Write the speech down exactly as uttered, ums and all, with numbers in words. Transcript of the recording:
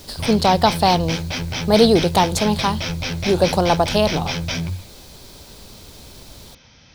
คุณจอยกับแฟนไม่ได้อยู่ด้วยกันใช่ไหมคะอยู่กันคนละประเทศเหรอ